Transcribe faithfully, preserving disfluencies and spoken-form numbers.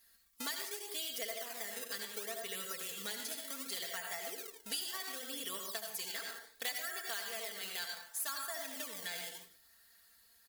మంజర్కే జలపాతాలు అని కూడా పిలువబడే మంజర్కుండ్ జలపాతాలు బీహార్లోని రోహ్తక్ జిల్లా ప్రధాన కార్యాలయమైన సాసారంలో ఉన్నాయి.